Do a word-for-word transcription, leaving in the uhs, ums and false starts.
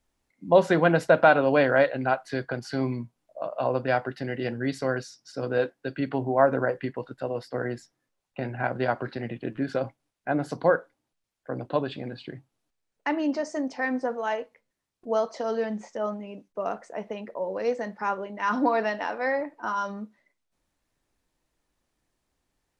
mostly when to step out of the way, right? And not to consume uh, all of the opportunity and resource, so that the people who are the right people to tell those stories can have the opportunity to do so, and the support from the publishing industry. I mean, just in terms of like, will children still need books? I think always, and probably now more than ever. Um,